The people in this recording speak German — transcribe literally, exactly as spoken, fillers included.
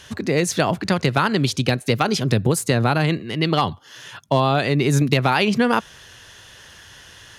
Der ist wieder aufgetaucht, der war nämlich die ganze, der war nicht unter Bus, der war da hinten in dem Raum. Uh, in diesem, der war eigentlich nur im Ab